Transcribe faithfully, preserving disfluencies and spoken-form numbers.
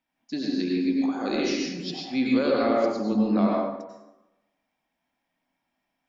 Tezdeg deg uḥric ur teḥbib ara ɣef twennaḍt.